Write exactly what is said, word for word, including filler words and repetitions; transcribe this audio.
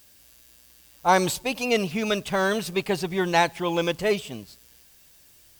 I'm speaking in human terms because of your natural limitations.